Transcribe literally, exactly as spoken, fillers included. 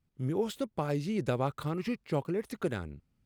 مےٚ اوس نہٕ پَے ز یہ دواہ خانہ چھ چاکلیٹ تہ کٕنان۔